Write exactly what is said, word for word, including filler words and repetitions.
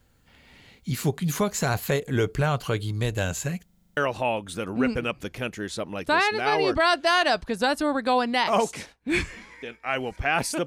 Il faut qu'une fois que ça a fait le plein, entre guillemets, d'insectes, feral hogs that are ripping mm. up the country or something like this. Now you brought that up because that's where we're going next. Okay. Then I will pass the